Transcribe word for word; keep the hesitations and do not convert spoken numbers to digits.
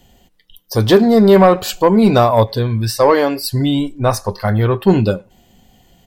"Codziennie niemal przypomina o tym, wysyłając mi na spotkanie rotundę."